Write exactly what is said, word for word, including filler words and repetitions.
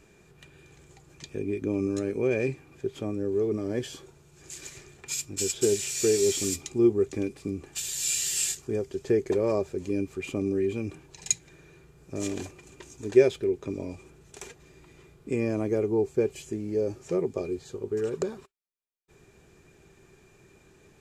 Gotta get going the right way. Fits on there real nice. Like I said, spray it with some lubricant, and if we have to take it off again for some reason, um, the gasket will come off. And I gotta go fetch the uh, throttle body, so I'll be right back.